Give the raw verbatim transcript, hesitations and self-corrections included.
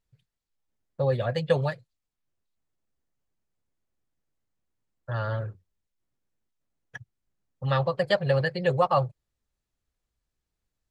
Tôi giỏi tiếng Trung ấy. À, mà ông có cái chấp liên quan tới tiếng Trung Quốc không?